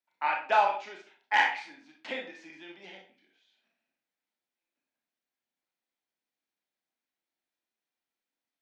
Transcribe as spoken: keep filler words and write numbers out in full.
idolatrous actions and tendencies and behaviors.